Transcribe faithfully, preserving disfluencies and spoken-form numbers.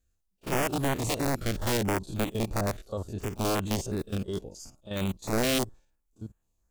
you know, it's incredible to the impact of the technologies that it enables. And to me,